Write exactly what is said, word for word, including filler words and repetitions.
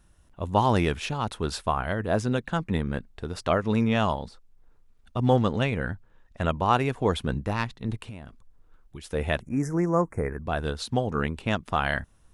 A volley of shots was fired as an accompaniment to the startling yells. A moment later, and a body of horsemen dashed into camp, which they had easily located by the smoldering campfire.